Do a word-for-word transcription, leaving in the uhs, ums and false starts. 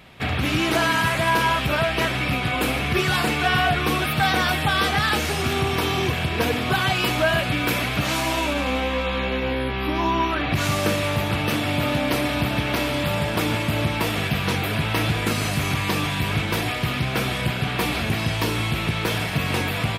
Bila ada pengertiku, bilang terus terang padaku, lebih baik begitu.